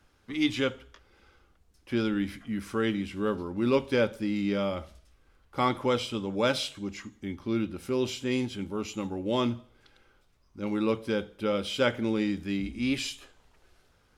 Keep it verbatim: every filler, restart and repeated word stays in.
Egypt to the Euphrates River. We looked at the uh, conquest of the west, which included the Philistines in verse number one. Then we looked at, uh, secondly, the east,